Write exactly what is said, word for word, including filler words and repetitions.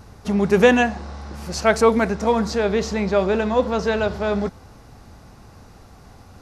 Je moet winnen. Straks ook met de troonswisseling zou Willem ook wel zelf uh, moeten.